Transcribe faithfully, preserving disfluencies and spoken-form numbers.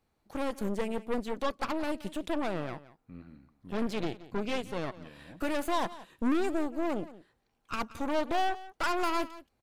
우크라이나 전쟁의 본질도 달러의 기초통화예요. 음, 예. 본질이 그게 있어요. 예. 그래서 미국은 앞으로도 달러가